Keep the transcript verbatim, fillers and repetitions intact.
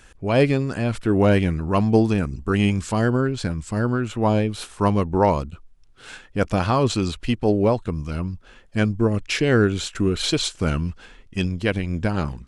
Wagon after wagon rumbled in, bringing farmers and farmers' wives from abroad. At the houses people welcomed them and brought chairs to assist them in getting down.